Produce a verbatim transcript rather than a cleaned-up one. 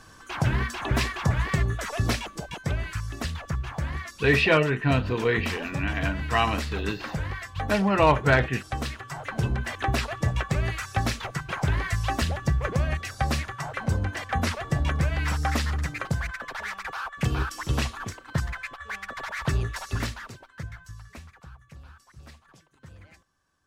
They shouted consolation and promises and went off back to